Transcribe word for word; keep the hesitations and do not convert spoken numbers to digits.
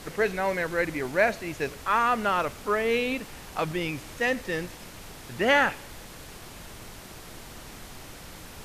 the prison element ready to be arrested. He says, I'm not afraid of being sentenced to death.